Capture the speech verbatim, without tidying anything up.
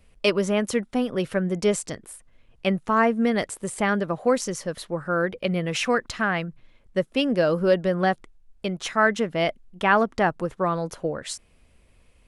It was answered faintly from the distance. In five minutes the sound of a horse's hoofs were heard, and in a short time the Fingo who had been left in charge of it galloped up with Ronald's horse.